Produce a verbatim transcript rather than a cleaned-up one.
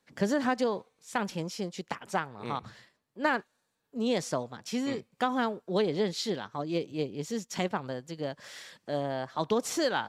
可是他就上前线去打仗了哈、嗯。那你也熟嘛？其实高虹安我也认识了哈，也也也是采访的这个呃好多次了。